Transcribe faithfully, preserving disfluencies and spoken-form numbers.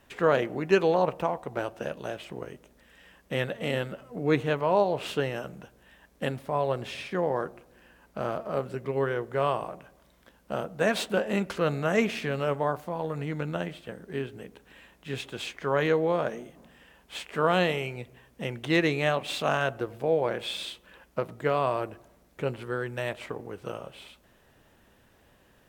straight. We did a lot of talk about that last week. And and we have all sinned and fallen short uh, of the glory of God. Uh, that's the inclination of our fallen human nature, isn't it? Just to stray away, straying and getting outside the voice of God comes very natural with us.